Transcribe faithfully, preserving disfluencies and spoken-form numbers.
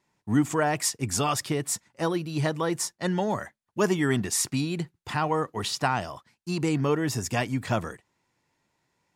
Roof racks, exhaust kits, L E D headlights, and more. Whether you're into speed, power, or style, eBay Motors has got you covered.